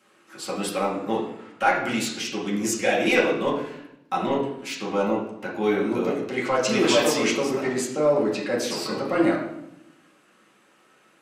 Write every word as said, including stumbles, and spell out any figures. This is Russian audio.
С одной стороны, ну, так близко, чтобы не сгорело, но оно, чтобы оно такое... Ну, э, прихватило, чтобы, чтобы перестало вытекать сок. Это понятно.